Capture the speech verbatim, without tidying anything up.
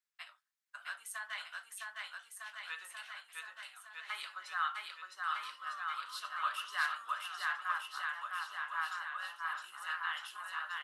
第三代，到第三代，到第三代，对对对对对对，他也会这样，他也会这样，他也会这样，也是我是这样，我是这样，我是这样，我是这样，我是这样，我是这样，第三代，第三代，